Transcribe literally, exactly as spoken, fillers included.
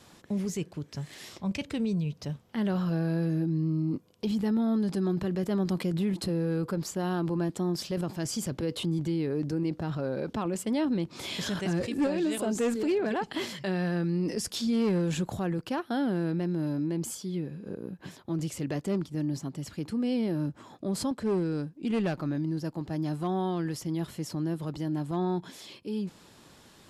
On vous écoute. En quelques minutes. Alors, euh, évidemment, on ne demande pas le baptême en tant qu'adulte, euh, comme ça, un beau matin, on se lève. Enfin, si, ça peut être une idée euh, donnée par, euh, par le Seigneur, mais... Le Saint-Esprit peut agir aussi. Le Saint-Esprit, voilà. Euh, ce qui est, euh, je crois, le cas, hein, même, euh, même si euh, on dit que c'est le baptême qui donne le Saint-Esprit et tout, mais euh, on sent qu'il euh, est là quand même. Il nous accompagne avant, le Seigneur fait son œuvre bien avant, et...